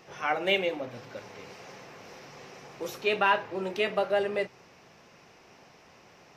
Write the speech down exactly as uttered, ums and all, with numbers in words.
फाड़ने में मदद करते हैं। उसके बाद उनके बगल में